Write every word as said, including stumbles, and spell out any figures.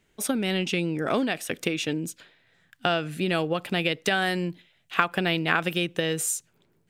Also managing your own expectations of, you know, what can I get done? How can I navigate this?